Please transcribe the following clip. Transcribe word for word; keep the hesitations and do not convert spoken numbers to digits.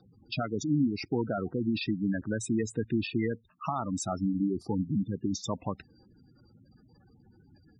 az uniós polgárok egészségének veszélyeztetéséért háromszáz millió font büntetést szabhat.